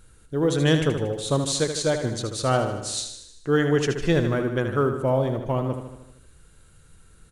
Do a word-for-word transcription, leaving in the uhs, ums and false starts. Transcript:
There was an interval, some six seconds of silence, during which a pin might have been heard falling upon the